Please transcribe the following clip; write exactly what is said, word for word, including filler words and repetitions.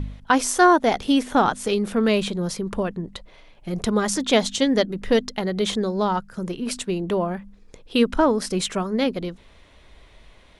I saw that he thought the information was important, and to my suggestion that we put an additional lock on the east wing door, he opposed a strong negative.